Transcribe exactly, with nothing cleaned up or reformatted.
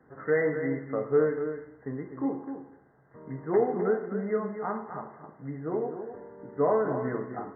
crazy, verrückt, finde ich gut. Wieso müssen wir uns anpassen? Wieso sollen wir uns anpassen?